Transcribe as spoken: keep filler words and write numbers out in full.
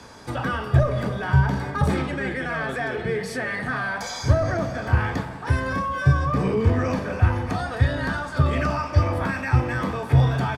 I know you lie. I see you making eyes at a big Shanghai. Who wrote the lie? Who wrote the lie?